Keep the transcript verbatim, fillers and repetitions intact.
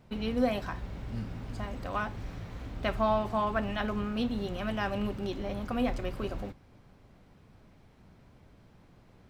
เรื่อยๆค่ะใช่แต่ว่าแต่พอพอมันอารมณ์ไม่ดีอย่างเงี้ยเวลามันหงุดหงิดอะไรเงี้ยก็ไม่อยากจะไปคุยกับพวก